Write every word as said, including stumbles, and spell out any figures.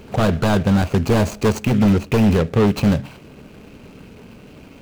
quite bad, then I suggest just give them the stranger approach and